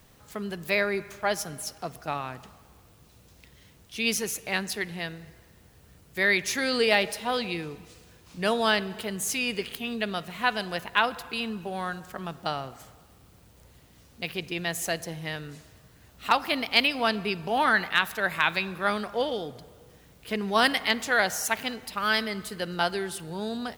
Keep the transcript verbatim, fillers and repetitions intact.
from the very presence of God. Jesus answered him, "Very truly I tell you, no one can see the kingdom of heaven without being born from above." Nicodemus said to him, "How can anyone be born after having grown old? Can one enter a second time into the mother's womb